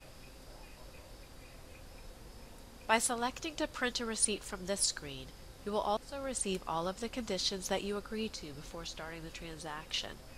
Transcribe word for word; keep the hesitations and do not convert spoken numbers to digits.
By selecting to print a receipt from this screen, you will also receive all of the conditions that you agree to before starting the transaction.